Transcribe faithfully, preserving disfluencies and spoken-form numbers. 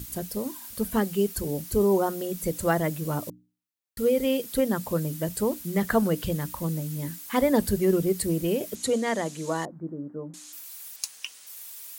tatu tubangitwo turugamite twa rangi wa twiri twina kona ithatu na kamwe kena kona inya. Hari na tuthiururi twiri twina rangi wa ndiriru.